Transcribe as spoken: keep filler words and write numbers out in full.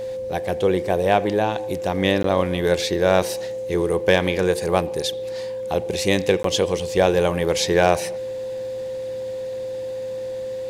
la Católica de Ávila y también la Universidad Europea Miguel de Cervantes, al presidente del Consejo Social de la Universidad